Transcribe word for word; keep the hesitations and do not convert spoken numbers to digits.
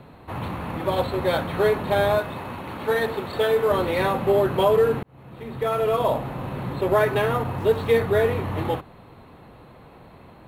You've also got trim tabs, transom saver on the outboard motor. She's got it all. So right now, let's get ready and we'll